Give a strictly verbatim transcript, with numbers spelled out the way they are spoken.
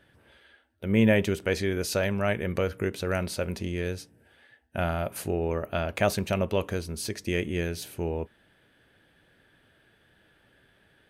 The mean age was basically the same, right, in both groups, around seventy years uh, for uh, calcium channel blockers and sixty-eight years for